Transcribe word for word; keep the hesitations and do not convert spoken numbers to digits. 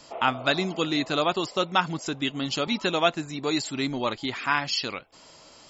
اولین قله تلاوت استاد محمود صدیق منشاوی، تلاوت زیبای سوره مبارکه حشر.